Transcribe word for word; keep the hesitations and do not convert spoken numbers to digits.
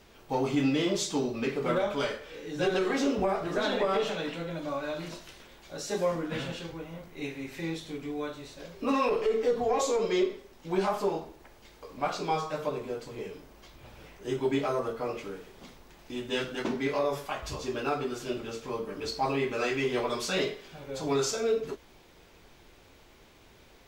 Well, he needs to make it very that, clear. Is that the, the reason why? The is reason that why? That you're talking about, at least a civil relationship with him, if he fails to do what you said. No, no, no. It, it could also mean we have to maximize effort to get to him. He could be out of the country. He, there, there could be other factors. He may not be listening to this program. It's part of me, but I may even hear what I'm saying. Okay. So when the Senate.